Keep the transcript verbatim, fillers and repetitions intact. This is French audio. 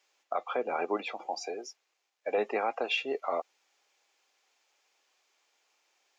Après la Révolution française, elle a été rattachée à